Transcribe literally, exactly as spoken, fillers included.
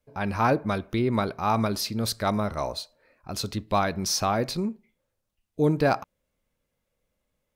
eins halb mal b mal a mal Sinus Gamma raus. Also die beiden Seiten und der